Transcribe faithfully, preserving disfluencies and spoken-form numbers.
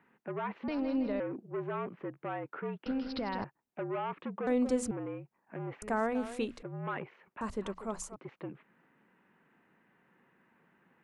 The rattling window was answered by a creaking stair, a rafter groaned dismally, and the scurrying feet of mice pattered across a distant